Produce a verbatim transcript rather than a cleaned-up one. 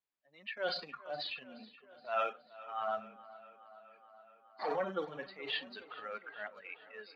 an interesting question about um, so one of the limitations of Corrode currently is